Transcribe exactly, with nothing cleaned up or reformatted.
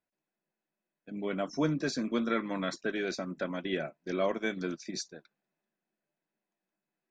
En Buenafuente se encuentra el monasterio de Santa María, de la orden del Císter.